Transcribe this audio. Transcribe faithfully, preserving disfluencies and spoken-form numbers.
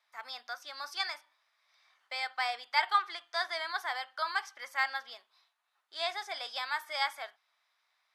y emociones. Pero para evitar conflictos debemos saber cómo expresarnos bien. Y eso se le llama ser asertivo.